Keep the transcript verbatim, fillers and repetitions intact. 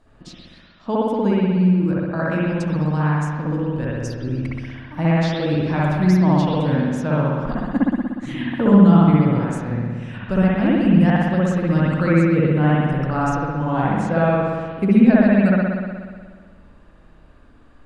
Hopefully you are able to relax a little bit this week. I actually have three small children, so I will not be relaxing. But I might be Netflixing like crazy at night with a glass of wine. So if you have any